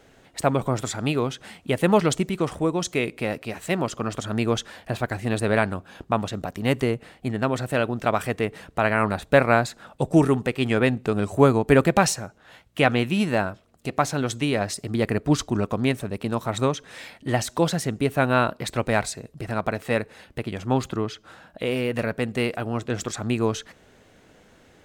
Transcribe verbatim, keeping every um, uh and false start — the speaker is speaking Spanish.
estamos con nuestros amigos y hacemos los típicos juegos que, que, que hacemos con nuestros amigos en las vacaciones de verano. Vamos en patinete, intentamos hacer algún trabajete para ganar unas perras, ocurre un pequeño evento en el juego, pero ¿qué pasa? Que a medida que pasan los días en Villa Crepúsculo, al comienzo de Kingdom Hearts dos, las cosas empiezan a estropearse, empiezan a aparecer pequeños monstruos, eh, de repente algunos de nuestros amigos